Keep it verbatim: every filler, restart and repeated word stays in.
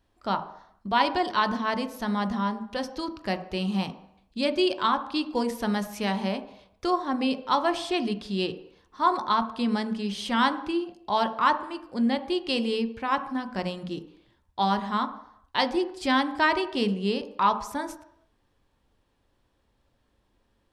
का बाइबल आधारित समाधान प्रस्तुत करते हैं। यदि आपकी कोई समस्या है तो हमें अवश्य लिखिए। हम आपके मन की शांति और आत्मिक उन्नति के लिए प्रार्थना करेंगे। और हाँ, अधिक जानकारी के लिए आप संस्था